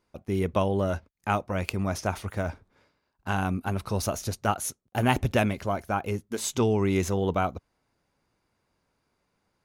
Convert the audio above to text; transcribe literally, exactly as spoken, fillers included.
the Ebola outbreak in West Africa. Um, and of course, that's just that's an epidemic like that. Is the story is all about the